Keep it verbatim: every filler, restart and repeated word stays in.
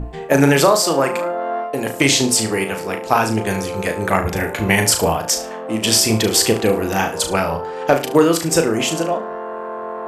And then there's also like an efficiency rate of like plasma guns you can get in Guard with their command squads. You just seem to have skipped over that as well. Have, were those considerations at all?